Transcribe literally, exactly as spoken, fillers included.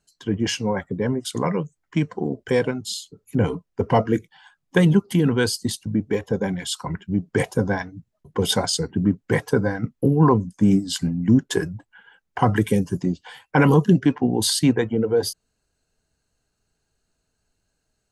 traditional academics, a lot of people, parents, you know, the public, they look to universities to be better than Eskom, to be better than Bosasa, to be better than all of these looted public entities. And I'm hoping people will see that universities